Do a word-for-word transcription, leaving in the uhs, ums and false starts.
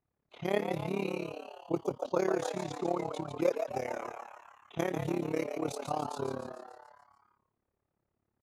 can he, with the players he's going to get there, can he make Wisconsin